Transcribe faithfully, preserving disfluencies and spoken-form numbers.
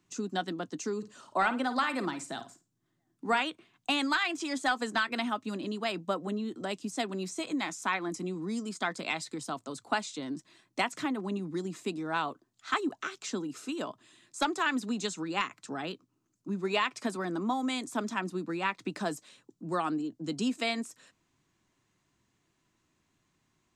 truth, nothing but the truth, or I'm going to lie to myself, right? And lying to yourself is not going to help you in any way. But when you, like you said, when you sit in that silence and you really start to ask yourself those questions, that's kind of when you really figure out how you actually feel. Sometimes we just react, right? We react because we're in the moment. Sometimes we react because we're on the, the defense.